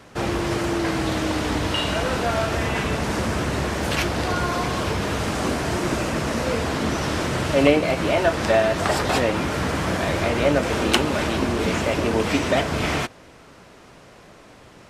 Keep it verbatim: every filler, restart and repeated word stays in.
And then at the end of the session, right, at the end of the day, what they do is that they will feedback